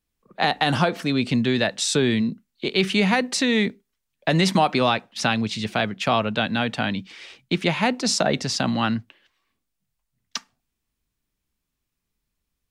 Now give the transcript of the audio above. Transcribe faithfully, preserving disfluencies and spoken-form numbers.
and hopefully we can do that soon. If you had to, and this might be like saying which is your favourite child, I don't know, Tony. If you had to say to someone,